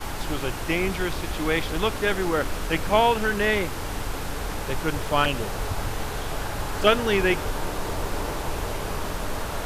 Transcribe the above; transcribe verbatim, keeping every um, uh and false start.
This was a dangerous situation. They looked everywhere. They called her name. They couldn't find her. Suddenly they